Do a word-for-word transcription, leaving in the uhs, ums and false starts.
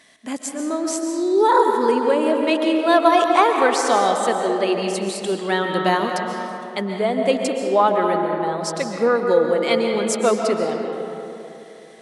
"That's the most lovely way of making love I ever saw," said the ladies who stood round about, and then they took water in their mouths to gurgle when anyone spoke to them.